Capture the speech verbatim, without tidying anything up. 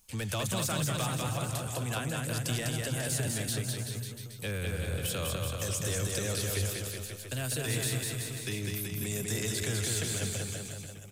Men der er også nogle sange, der bare har og mine egne, altså de er, de er selv mixet. Så altså, det er jo det er jo så fedt. Den er selv det, det, det, det elsker jeg simpelthen.